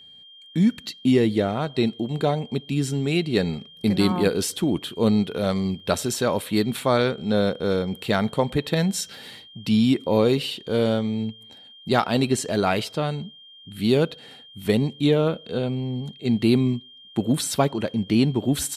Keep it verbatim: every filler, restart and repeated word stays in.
übt ihr ja den Umgang mit diesen Medien, indem genau. ihr es tut. Und ähm, das ist ja auf jeden Fall eine ähm, Kernkompetenz, die euch ähm, ja einiges erleichtern wird, wenn ihr ähm, in dem Berufszweig oder in den Berufszweig